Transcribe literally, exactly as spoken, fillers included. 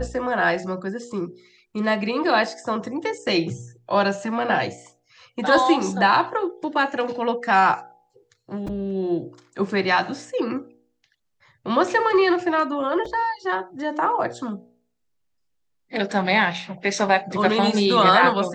semanais, uma coisa assim. E na gringa eu acho que são trinta e seis horas semanais. Então, assim, Nossa. dá pro, pro patrão colocar o, o feriado, sim. Uma semaninha no final do ano já, já, já tá ótimo. Eu também acho. A pessoa vai pedir Ou com a no início do família, ano, né? você